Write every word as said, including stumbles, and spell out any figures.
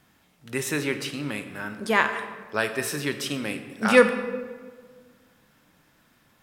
this is your teammate, man. Yeah. Like, this is your teammate. Your